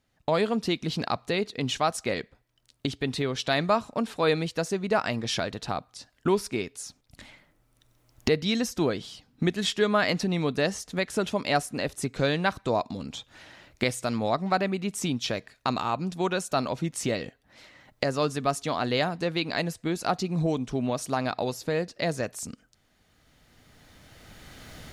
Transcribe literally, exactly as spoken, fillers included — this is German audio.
eurem täglichen Update in Schwarz-Gelb. Ich bin Theo Steinbach und freue mich, dass ihr wieder eingeschaltet habt. Los geht's! Der Deal ist durch. Mittelstürmer Anthony Modest wechselt vom ersten F C Köln nach Dortmund. Gestern Morgen war der Medizincheck, am Abend wurde es dann offiziell. Er soll Sebastian Haller, der wegen eines bösartigen Hodentumors lange ausfällt, ersetzen.